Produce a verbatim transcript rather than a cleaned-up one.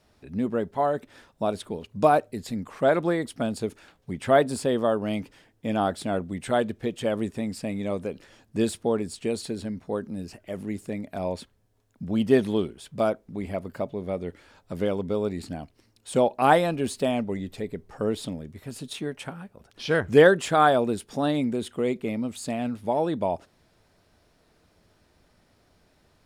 Newbury Park, a lot of schools. But it's incredibly expensive. We tried to save our rink in Oxnard. We tried to pitch everything saying, you know, that this sport is just as important as everything else. We did lose, but we have a couple of other availabilities now. So I understand where you take it personally because it's your child. Sure. Their child is playing this great game of sand volleyball.